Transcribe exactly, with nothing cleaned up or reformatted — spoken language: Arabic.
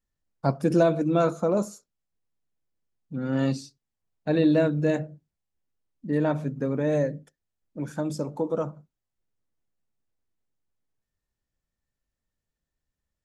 حطيت لاعب في دماغك خلاص؟ ماشي. هل اللاعب ده بيلعب في الدوريات الخمسة الكبرى؟